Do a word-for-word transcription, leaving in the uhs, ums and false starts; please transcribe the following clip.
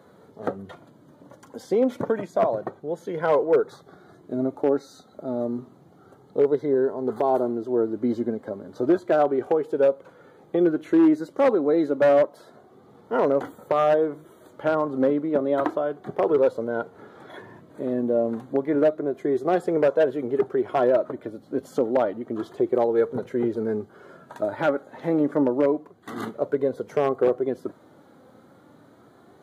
Um, it seems pretty solid. We'll see how it works. And then, of course, um, over here on the bottom is where the bees are going to come in. So this guy will be hoisted up into the trees. This probably weighs about, I don't know, five pounds maybe on the outside. Probably less than that. And um, we'll get it up in the trees. The nice thing about that is you can get it pretty high up because it's, it's so light. You can just take it all the way up in the trees and then uh, have it hanging from a rope up against a trunk or up against the